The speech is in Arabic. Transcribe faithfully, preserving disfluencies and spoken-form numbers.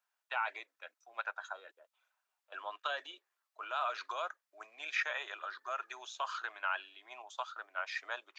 جدا فوق ما تتخيل. يعني المنطقة دي كلها أشجار، والنيل شقي الأشجار دي، والصخر من على اليمين وصخر من على الشمال،